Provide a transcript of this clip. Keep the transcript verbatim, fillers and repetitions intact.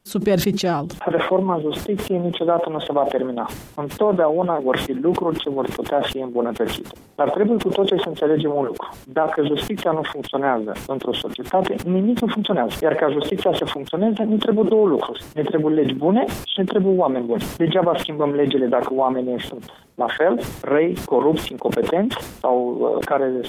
superficial. Reforma justiției niciodată nu se va termina. Întotdeauna vor fi lucruri ce vor putea fi îmbunătățite. Dar trebuie cu toții să înțelegem un lucru. Dacă justiția nu funcționează într-o societate, nimic nu funcționează. Iar ca justiția să funcționeze, ne trebuie două lucruri. Ne trebuie legi bune și ne trebuie oameni buni. Degeaba schimbăm legile dacă oamenii sunt la fel, răi, corupți, incompetenți sau uh, care